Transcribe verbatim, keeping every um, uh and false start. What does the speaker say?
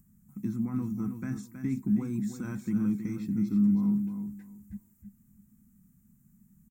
is one of the best big wave surfing locations in the world.